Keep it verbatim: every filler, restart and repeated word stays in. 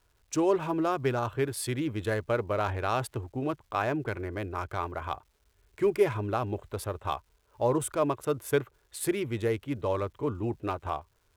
چول حملہ بالآخر سری وجئے پر براہ راست حکومت قائم کرنے میں ناکام رہا، کیونکہ حملہ مختصر تھا اور اس کا مقصد صرف سری وجئے کی دولت کو لوٹنا تھا۔